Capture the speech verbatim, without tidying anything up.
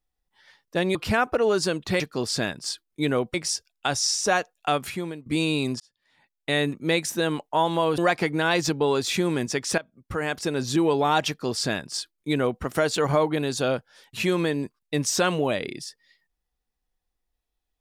then you capitalism takes a sense, you know, makes a set of human beings and makes them almost recognizable as humans, except perhaps in a zoological sense. You know, Professor Hogan is a human in some ways.